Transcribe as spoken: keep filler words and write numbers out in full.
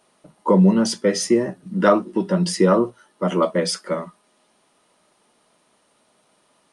Com una espècie d'alt potencial per la pesca.